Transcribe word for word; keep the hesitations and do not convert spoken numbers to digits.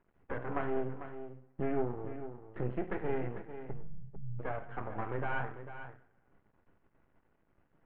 แต่ทำไมอยู่ๆถึงคิดไปเองจะทำออกมาไม่ได้